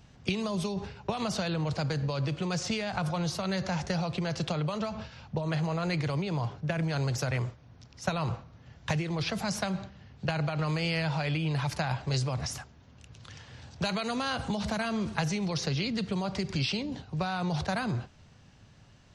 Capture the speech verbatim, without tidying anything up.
این موضوع و مسائل مرتبط با دیپلماسی افغانستان تحت حاکمیت طالبان را با مهمانان گرامی ما در میان مگذاریم. سلام، قدیر مشرف هستم. در برنامه حائلی این هفته میزبان هستم. در برنامه محترم عظیم ورسجی، دیپلمات پیشین و محترم